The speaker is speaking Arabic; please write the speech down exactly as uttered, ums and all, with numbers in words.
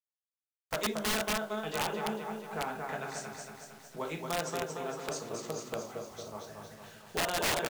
فإما أجعله كنفسي وإما سيكون الفصل الفصل وأنا